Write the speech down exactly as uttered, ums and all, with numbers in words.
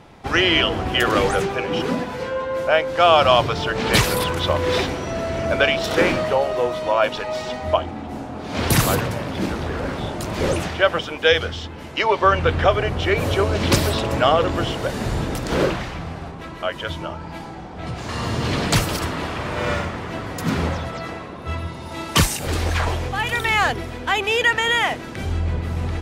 Real hero to finish it. Thank God Officer Jacobs was on the scene, and that he saved all those lives in spite of Spider-Man's interference. Jefferson Davis, you have earned the coveted J. Jonah Jameson nod of respect. I just nodded. Spider-Man! I need a minute!